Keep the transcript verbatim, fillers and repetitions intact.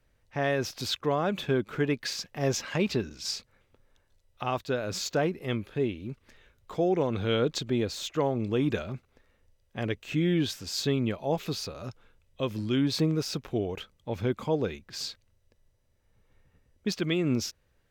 has described her critics as haters after a state M P called on her to be a strong leader and accused the senior officer of losing the support of her colleagues. Mister Minns